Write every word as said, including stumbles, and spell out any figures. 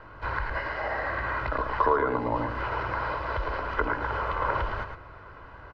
I'll call you in the morning. Good night.